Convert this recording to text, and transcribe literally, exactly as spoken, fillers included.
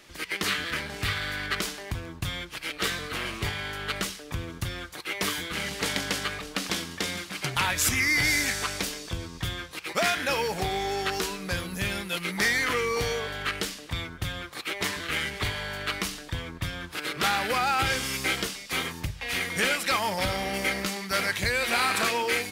I see an old man in the mirror. My wife is gone, that the kids I told.